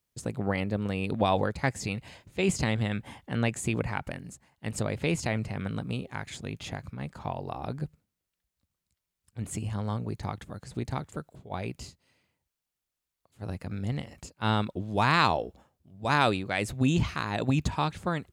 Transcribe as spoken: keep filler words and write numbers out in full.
just like randomly while we're texting, FaceTime him and like see what happens. And so I FaceTimed him, and let me actually check my call log and see how long we talked for, because we talked for quite, for like a minute. Um, wow. Wow, you guys, we had, we talked for an